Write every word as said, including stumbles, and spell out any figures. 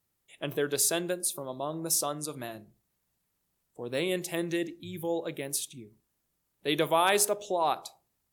and their descendants from among the sons of men. For they intended evil against you. They devised a plot